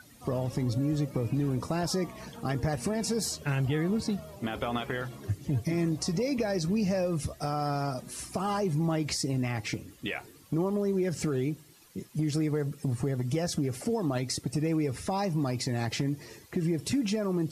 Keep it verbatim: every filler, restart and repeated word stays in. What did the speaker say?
For all things music, both new and classic, I'm Pat Francis. I'm Gary Lucy. Matt Belknap here. And today, guys, we have uh, five mics in action. Yeah. Normally we have three. Usually if we, have, if we have a guest, we have four mics. But today we have five mics in action because we have two gentlemen